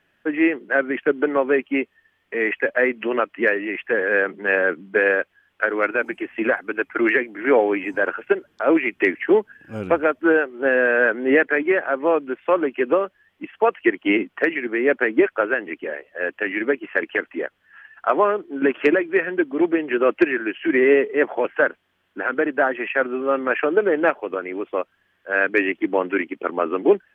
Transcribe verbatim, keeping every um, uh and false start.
Oggi işte بنوی که işte ای دونات یا işte به پرورده به که سلاح بده پروژه بیوی آویجی درخستن اوجی تکچو فقط یه پگه اواد سال که دا اثبات کرد که تجربه یه پگه قزنجه که تجربه که سرکفتیه اما لکهلک به هنده گروب انجداتر جلو سوریه ایب خواستر لحنبری داعش شهر دادن مشانده لی نه خدانی وصا بجه که باندوری که پرمازن بون